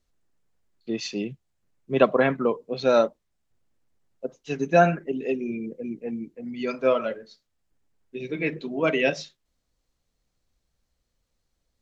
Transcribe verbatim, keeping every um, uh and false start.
Sí, sí. Mira, por ejemplo, o sea, si te dan el, el, el, el, el millón de dólares, yo siento que tú harías